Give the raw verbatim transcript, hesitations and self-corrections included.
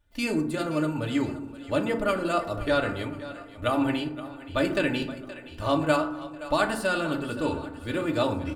జాతీయ ఉద్యానవనం మరియు వన్యప్రాణుల అభయారణ్యం బ్రాహ్మణి, బైతరణి, ధామ్రా, పాఠశాల నదులతో విరివిగా ఉంది.